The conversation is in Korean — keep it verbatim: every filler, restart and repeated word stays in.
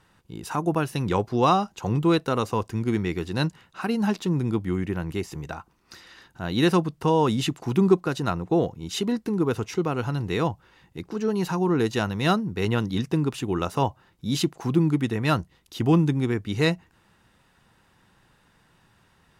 이 사고 발생 여부와 정도에 따라서 등급이 매겨지는 할인 할증 등급 요율이라는 게 있습니다. 일에서부터 이십구 등급까지 나누고 십일 등급에서 출발을 하는데요. 꾸준히 사고를 내지 않으면 매년 일 등급씩 올라서 이십구 등급이 되면 기본 등급에 비해